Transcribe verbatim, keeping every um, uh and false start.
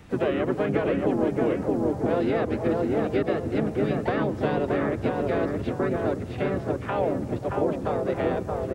Today, everything got equal real quick. Well, yeah, because when you get that in-between bounce out of there, it gives the guys a chance of power, just the horsepower they have.